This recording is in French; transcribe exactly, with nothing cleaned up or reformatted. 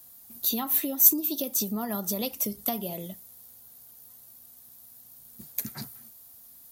qui influencent significativement leur dialecte tagal.